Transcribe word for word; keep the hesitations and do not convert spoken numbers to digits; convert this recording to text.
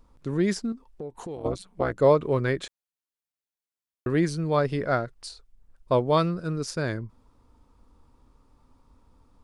The reason or cause why God or nature, the reason why he acts, are one and the same.